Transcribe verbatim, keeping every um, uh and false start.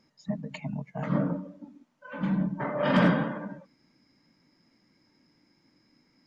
Send the camel driver.